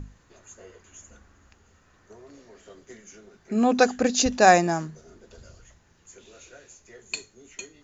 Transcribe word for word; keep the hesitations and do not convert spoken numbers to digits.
ну так прочитай нам